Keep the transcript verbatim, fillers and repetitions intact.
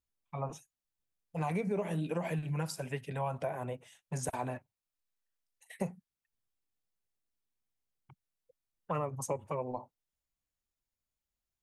خلاص. انا عاجبني روح ال- روح المنافسه اللي فيك، اللي هو انت يعني مش زعلان. انا اتبسطت والله.